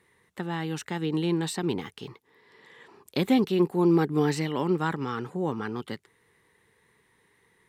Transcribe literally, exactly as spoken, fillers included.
Tävää jos kävin linnassa minäkin. Etenkin kun mademoiselle on varmaan huomannut, että